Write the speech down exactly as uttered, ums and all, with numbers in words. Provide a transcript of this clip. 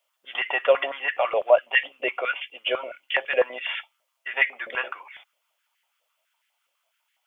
Il était organisé par le roi David d'Écosse et John Capellanus, évêque de Glasgow.